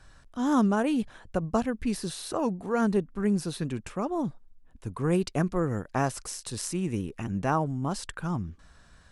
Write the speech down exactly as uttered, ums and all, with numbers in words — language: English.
Ah, Marie, the butter piece is so grand it brings us into trouble. The great emperor asks to see thee, and thou must come.